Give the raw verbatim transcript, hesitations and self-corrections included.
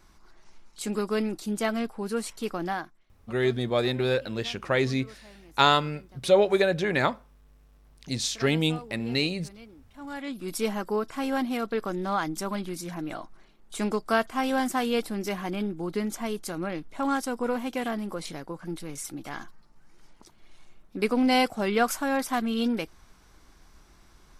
중국은 긴장을 고조시키거나 agree with me by the end of it unless you're crazy. Um, so what we're going to do now is streaming and needs 평화를 유지하고 타이완 해협을 건너 안정을 유지하며 중국과 타이완 사이에 존재하는 모든 차이점을 평화적으로 해결하는 것이라고 강조했습니다. 미국 내 권력 서열 삼 위인 맥